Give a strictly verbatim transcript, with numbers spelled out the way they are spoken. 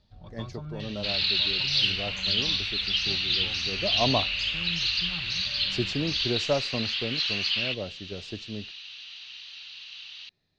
En çok da onu merak ediyoruz. Siz bakmayın. Bu seçim süreci de ama seçimin küresel sonuçlarını konuşmaya başlayacağız. Seçimin